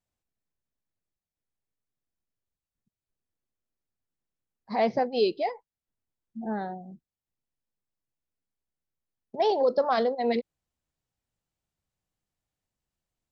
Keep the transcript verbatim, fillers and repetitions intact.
ऐसा भी है क्या? हाँ। नहीं वो तो मालूम है मैंने।